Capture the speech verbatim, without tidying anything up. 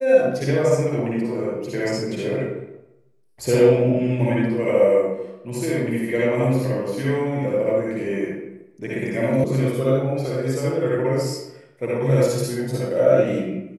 Sería bastante bonito, sería bastante chévere. Sería un, un momento para, no sé, unificar más nuestra relación y tratar de que, de que tengamos cosas en la escuela como se dice, ¿sabes? ¿Recuerdas, recuerdas las que estuvimos acá y